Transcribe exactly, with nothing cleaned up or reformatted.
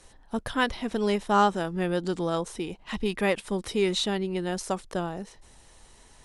"Our kind Heavenly Father," murmured little Elsie, happy, grateful tears shining in her soft eyes.